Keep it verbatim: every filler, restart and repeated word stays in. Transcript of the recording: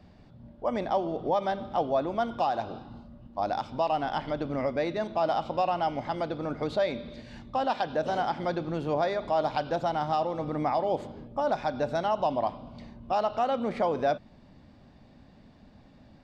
ومن أو ومن أول من قاله. قال أخبرنا أحمد بن عبيد قال أخبرنا محمد بن الحسين قال حدثنا أحمد بن زهير قال حدثنا هارون بن معروف قال حدثنا ضمرة قال قال ابن شوذب